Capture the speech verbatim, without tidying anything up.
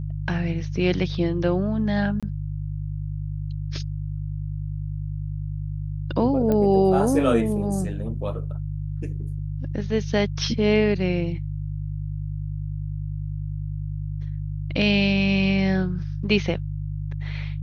A ver, estoy eligiendo una. No importa que esté fácil o Oh, difícil, no importa. esta está chévere. Eh, dice.